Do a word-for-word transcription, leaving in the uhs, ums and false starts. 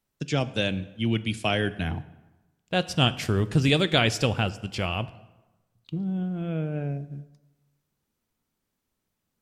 the job then, you would be fired now. That's not true, because the other guy still has the job. Uh...